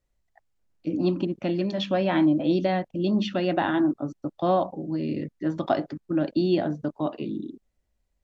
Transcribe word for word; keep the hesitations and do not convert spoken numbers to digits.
يمكن اتكلمنا شوية عن العيلة، كلمني شوية بقى عن الأصدقاء، وأصدقاء الطفولة إيه، أصدقاء